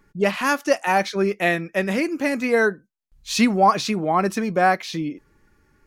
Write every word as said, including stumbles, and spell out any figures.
you have to actually, and and Hayden Panettiere, she want she wanted to be back. She